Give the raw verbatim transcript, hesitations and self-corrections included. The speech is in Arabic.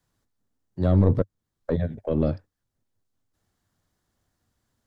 يا عم ربنا يعينك والله.